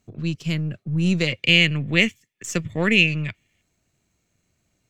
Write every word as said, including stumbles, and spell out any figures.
we can weave it in with supporting